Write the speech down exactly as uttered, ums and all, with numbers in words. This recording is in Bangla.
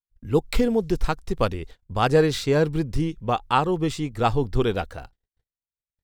লক্ষ্যের মধ্যে থাকতে পারে বাজারে শেয়ার বৃদ্ধি বা আরও বেশি গ্রাহক ধরে রাখা।